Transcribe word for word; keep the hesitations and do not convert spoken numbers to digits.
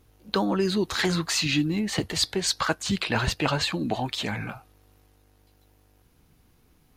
Dans les eaux très oxygénées, cette espèce pratique la respiration branchiale.